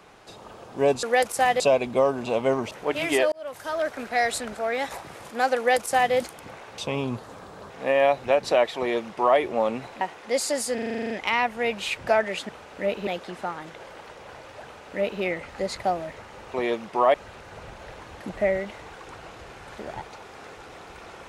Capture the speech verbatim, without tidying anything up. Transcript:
red red-sided sided garters I've ever seen. What'd you get? Here's a little color comparison for you. Another red-sided. Seen. Yeah, that's actually a bright one. Uh, this is an average garter snake right here you find. Right here, this color. Actually a bright. Compared to that.